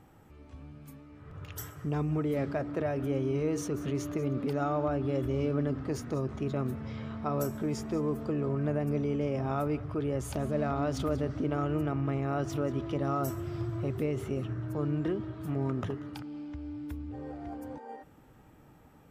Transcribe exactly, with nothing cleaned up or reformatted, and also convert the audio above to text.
நம்முடைய கர்த்தராகிய இயேசு கிறிஸ்துவின் பிதாவாகிய தேவனுக்கு ஸ்தோத்திரம். அவர் கிறிஸ்துவுக்குள் உன்னதங்களிலே ஆவிக்குரிய சகல ஆசீர்வாதத்தினாலும் நம்மை ஆசீர்வதிக்கிறார். எபேசியர் ஒன்று மூன்று.